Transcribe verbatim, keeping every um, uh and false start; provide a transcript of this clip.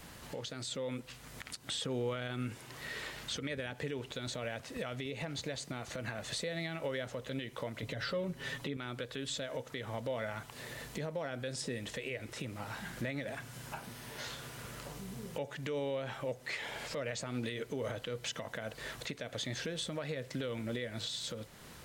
Och sen så så så meddelade piloten sa det att ja, vi är hemskt ledsna för den här förseningen och vi har fått en ny komplikation. Dimman har brett ut sig och vi har bara vi har bara bensin för en timme längre. Och då och föreläsaren blir oerhört uppskakad och tittar på sin fru som var helt lugn och lerande, så